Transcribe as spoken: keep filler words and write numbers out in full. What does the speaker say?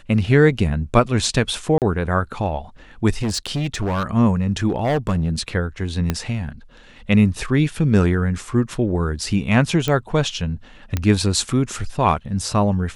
And here again, Butler steps forward at our call, with his key to our own and to all Bunyan's characters in his hand. And in three familiar and fruitful words, he answers our question and gives us food for thought and solemn reflection.